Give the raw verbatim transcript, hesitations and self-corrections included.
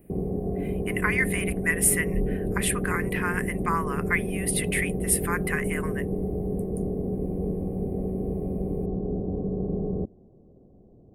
In Ayurvedic medicine, ashwagandha and bala are used to treat this vata ailment.